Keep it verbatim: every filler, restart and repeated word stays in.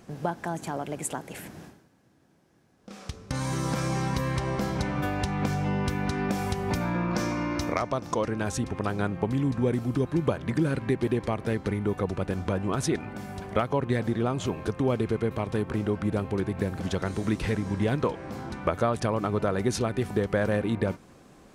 bakal calon legislatif. Rapat koordinasi pemenangan pemilu dua ribu dua puluh empat digelar D P D Partai Perindo Kabupaten Banyuasin. Rakor dihadiri langsung Ketua D P P Partai Perindo Bidang Politik dan Kebijakan Publik Heri Budianto, bakal calon anggota legislatif D P R R I dan